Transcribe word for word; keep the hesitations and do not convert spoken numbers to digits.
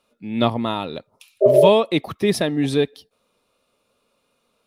normal. Va écouter sa musique.